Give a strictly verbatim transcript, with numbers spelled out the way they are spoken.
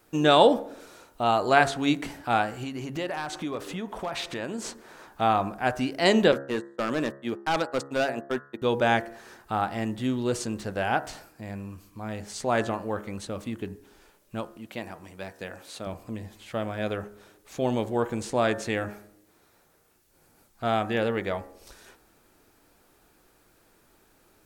No. Uh, last week, uh, he, he did ask you a few questions um, at the end of his sermon. If you haven't listened to that, I encourage you to go back uh, and do listen to that. And my slides aren't working, so if you could, nope, you can't help me back there. So let me try my other form of working slides here. Uh, yeah, there we go.